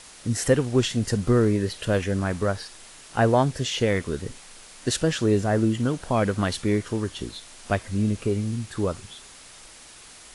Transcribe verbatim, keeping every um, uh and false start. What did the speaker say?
Instead of wishing to bury this treasure in my breast, I long to share it with it, especially as I lose no part of my spiritual riches by communicating them to others.